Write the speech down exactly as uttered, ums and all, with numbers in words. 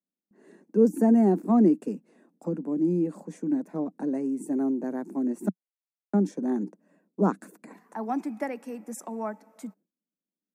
دو زن افغانی که قربانی خشونت‌ها علیه زنان در افغانستان شدند وقف کرد. I want to dedicate this award to